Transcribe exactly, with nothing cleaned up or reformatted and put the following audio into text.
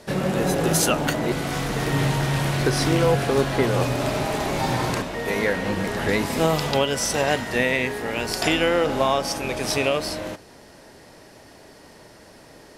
They, they suck. Casino Filipino. They are making me crazy. Oh, what a sad day for us. Peter lost in the casinos.